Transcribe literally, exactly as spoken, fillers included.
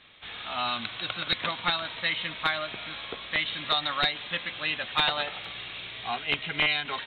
Um, this is the co-pilot station. Pilot station's on the right, typically to pilot um, in command or